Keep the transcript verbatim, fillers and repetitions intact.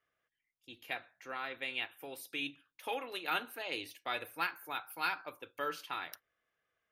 He kept driving at full speed, totally unfazed by the flap, flap, flap of the burst tire.